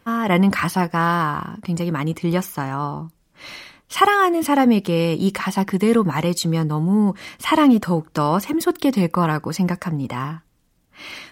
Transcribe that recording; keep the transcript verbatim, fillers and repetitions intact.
라는 가사가 굉장히 많이 들렸어요. 사랑하는 사람에게 이 가사 그대로 말해주면 너무 사랑이 더욱더 샘솟게 될 거라고 생각합니다.